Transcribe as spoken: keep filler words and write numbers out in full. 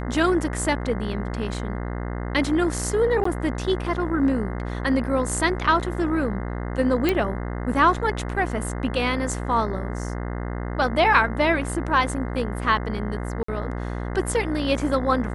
Jones accepted the invitation, and no sooner was the tea kettle removed and the girl sent out of the room than the widow, without much preface, began as follows. Well, there are very surprising things happen in this world, but certainly it is a wonderful